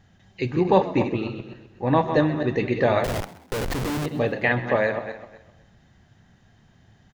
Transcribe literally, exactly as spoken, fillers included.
A group of people, one of them with a guitar, were sitting by the campfire.